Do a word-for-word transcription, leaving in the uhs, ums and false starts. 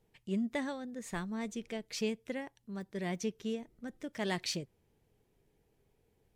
ಇಂತಹ ಒಂದು ಸಾಮಾಜಿಕ ಕ್ಷೇತ್ರ ಮತ್ತು ರಾಜಕೀಯ ಮತ್ತು ಕಲಾಕ್ಷೇತ್ರ